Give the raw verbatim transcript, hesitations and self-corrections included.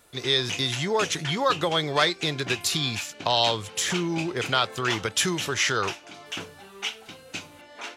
is is you are you are going right into the teeth of two, if not three, but two for sure,